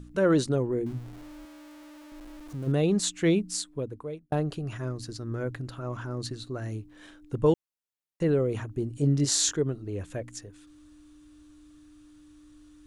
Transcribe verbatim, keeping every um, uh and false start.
there is no room. On the main streets, where the great banking houses and mercantile houses lay, the Bolshevik artillery had been indiscriminately effective.